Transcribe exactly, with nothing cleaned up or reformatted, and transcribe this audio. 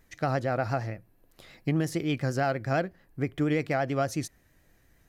कहा जा रहा है। इनमें से एक हज़ार घर विक्टोरिया के आदिवासी